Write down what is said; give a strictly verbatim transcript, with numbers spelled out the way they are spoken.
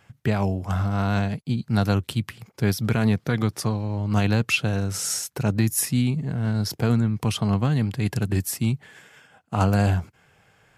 biał i nadal kipi. To jest branie tego, co najlepsze z tradycji, z pełnym poszanowaniem tej tradycji, ale